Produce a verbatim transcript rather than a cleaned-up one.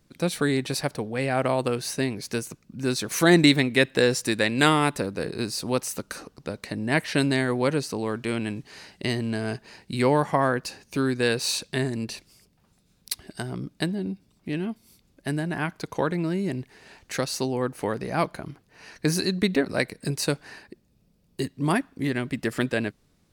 that's where you just have to weigh out all those things. Does the, does your friend even get this? Do they not? Or the, is what's the the connection there? What is the Lord doing in in uh, your heart through this? And um, and then you know, and then act accordingly and trust the Lord for the outcome. Because it'd be different. Like, and so it might you know be different than if